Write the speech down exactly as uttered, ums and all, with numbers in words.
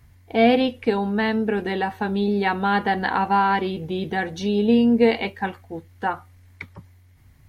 Eric è un membro della famiglia Madan Avari di Darjeeling e Calcutta.